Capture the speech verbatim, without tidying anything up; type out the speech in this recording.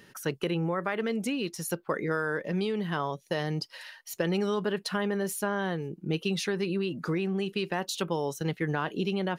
like getting more vitamin D to support your immune health and spending a little bit of time in the sun, making sure that you eat green leafy vegetables. And if you're not eating enough